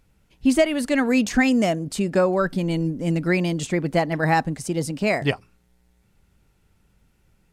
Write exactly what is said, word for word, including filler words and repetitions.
He said he was going to retrain them to go working in, in the green industry, but that never happened because he doesn't care. Yeah.